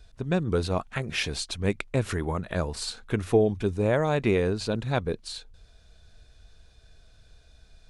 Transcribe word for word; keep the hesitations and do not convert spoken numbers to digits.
The members are anxious to make everyone else conform to their ideas and habits.